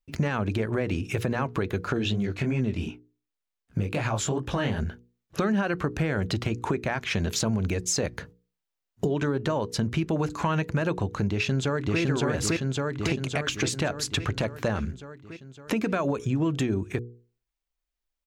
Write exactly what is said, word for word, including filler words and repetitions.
now to get ready if an outbreak occurs in your community. Make a household plan. Learn how to prepare and to take quick action if someone gets sick. Older adults and people with chronic medical conditions are at greater risk. Take extra steps to protect them. Think about what you will do if